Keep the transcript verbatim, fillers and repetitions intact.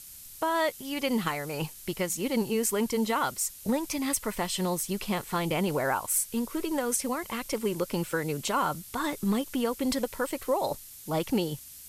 But you didn't hire me because you didn't use LinkedIn Jobs. LinkedIn has professionals you can't find anywhere else, including those who aren't actively looking for a new job, but might be open to the perfect role, like me.